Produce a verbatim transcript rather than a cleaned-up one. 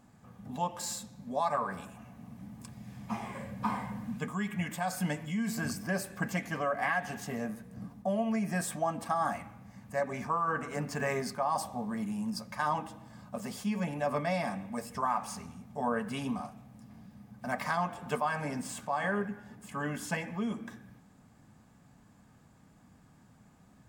looks watery. The Greek New Testament uses this particular adjective only this one time that we heard in today's gospel readings, account of the healing of a man with dropsy or edema, an account divinely inspired through Saint Luke.